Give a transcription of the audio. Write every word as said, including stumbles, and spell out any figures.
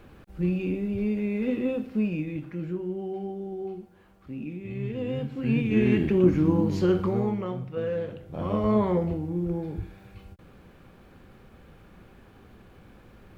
Priez, priez toujours, priez, priez toujours ce qu'on appelle amour.